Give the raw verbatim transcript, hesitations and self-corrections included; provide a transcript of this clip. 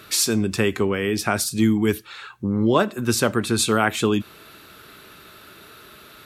and the takeaways has to do with what the separatists are actually